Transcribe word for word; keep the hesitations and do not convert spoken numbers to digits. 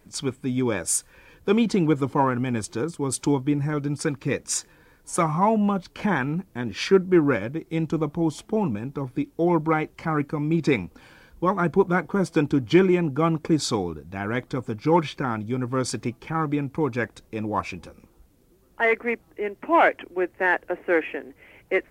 with the U S. The meeting with the foreign ministers was to have been held in Saint Kitts. So how much can and should be read into the postponement of the Albright-CARICOM meeting? Well, I put that question to Gillian Gunn-Clissold, director of the Georgetown University Caribbean Project in Washington. I agree in part with that assertion. It's